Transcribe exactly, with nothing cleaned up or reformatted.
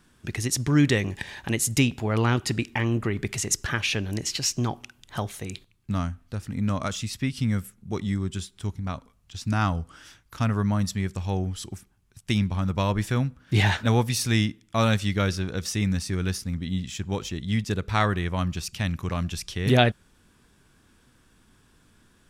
because it's brooding and it's deep. We're allowed to be angry because it's passion, and it's just not healthy. No, definitely not. Actually, speaking of what you were just talking about just now, kind of reminds me of the whole sort of theme behind the Barbie film. Yeah. Now, obviously, I don't know if you guys have, have seen this who are listening, but you should watch it. You did a parody of I'm Just Ken called I'm Just Kid. Yeah.